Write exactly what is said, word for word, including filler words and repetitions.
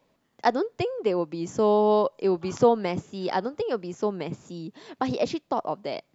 I don't think they will be so it will be so messy I don't think it will be so messy but he actually thought of that